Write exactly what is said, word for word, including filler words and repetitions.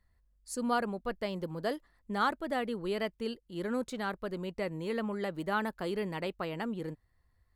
சுமார் முப்பத்தைந்து முதல் நாற்பது அடி உயரத்தில் இருநூற்றி நாற்பது மீட்டர் நீளமுள்ள விதான கயிறு நடைப்பயணம் இருந்தது.